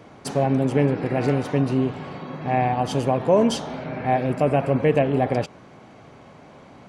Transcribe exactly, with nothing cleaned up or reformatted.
Esperam doncs, bé, que la gent els pengi eh, als seus balcons, eh, el toc de la trompeta i la creació.